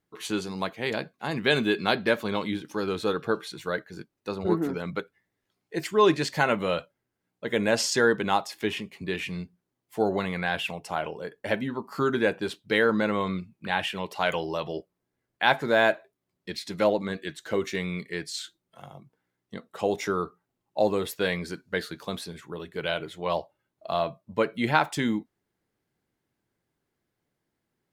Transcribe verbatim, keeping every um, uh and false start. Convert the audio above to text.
purposes. And I'm like, hey, I, I invented it and I definitely don't use it for those other purposes, right? Because it doesn't work mm-hmm. for them. But it's really just kind of a like a necessary but not sufficient condition for winning a national title. Have you recruited at this bare minimum national title level? After that, it's development, it's coaching, it's um, you know culture, all those things that basically Clemson is really good at as well. Uh, but you have to